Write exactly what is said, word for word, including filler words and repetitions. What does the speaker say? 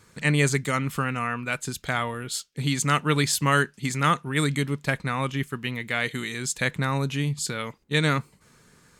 And he has a gun for an arm. That's his powers. He's not really smart. He's not really good with technology for being a guy who is technology. So, you know,